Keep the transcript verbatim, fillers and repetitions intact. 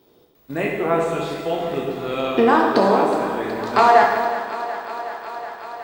NATO